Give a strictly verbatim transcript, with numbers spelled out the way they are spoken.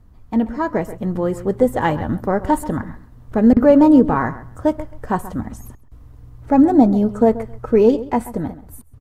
and a progress invoice with this item for a customer. From the gray menu bar, click Customers. From the menu, click Create Estimates.